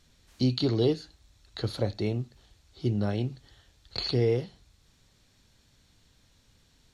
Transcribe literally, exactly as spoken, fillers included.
I gilydd, cyffredin, hunain, lle.